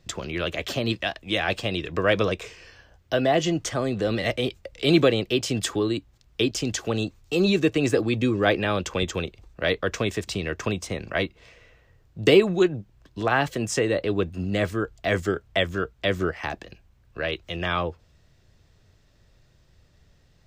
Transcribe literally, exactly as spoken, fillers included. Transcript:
twenty. You're like, I can't even, uh, yeah, I can't either. But right, but like, imagine telling them, anybody in eighteen twenty, eighteen twenty, any of the things that we do right now in twenty twenty, right? Or twenty fifteen or twenty ten, right? They would laugh and say that it would never, ever, ever, ever happen, right? And now